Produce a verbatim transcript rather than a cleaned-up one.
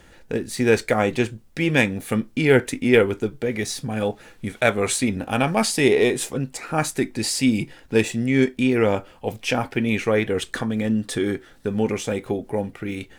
See this guy just beaming from ear to ear with the biggest smile you've ever seen. And I must say, it's fantastic to see this new era of Japanese riders coming into the Motorcycle Grand Prix